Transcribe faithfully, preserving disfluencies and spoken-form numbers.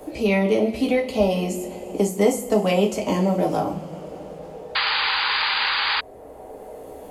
Appeared in Peter Kay's Is This the Way to Amarillo?